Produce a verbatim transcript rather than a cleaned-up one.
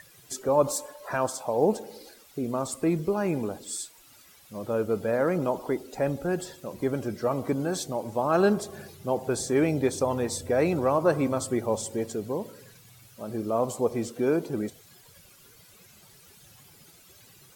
God's household, he must be blameless, not overbearing, not quick-tempered, not given to drunkenness, not violent, not pursuing dishonest gain. Rather, he must be hospitable, one who loves what is good, who is